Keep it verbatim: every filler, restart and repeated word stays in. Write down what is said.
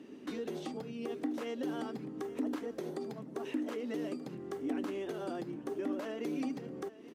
غير شوية بكلامي حتى تتوضح إلك، يعني أني لو أريدك